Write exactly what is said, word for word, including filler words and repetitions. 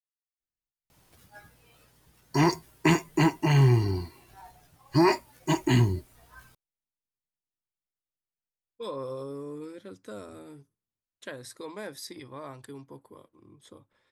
Boh, in realtà, cioè, secondo me sì, va anche un po' qua, non so.